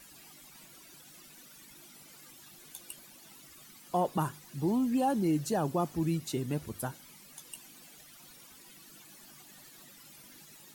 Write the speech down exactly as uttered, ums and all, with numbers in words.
Ọkpa bụ nri a na-eji agwa pụrụ iche emepụta.